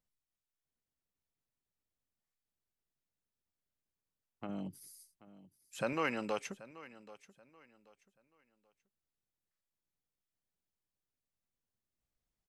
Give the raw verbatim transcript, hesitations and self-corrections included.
Ha. Sen de oynuyorsun daha çok.